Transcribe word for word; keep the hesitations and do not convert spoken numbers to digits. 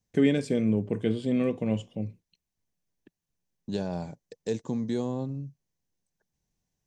¿Qué viene siendo? Porque eso sí no lo conozco. Ya, el cumbión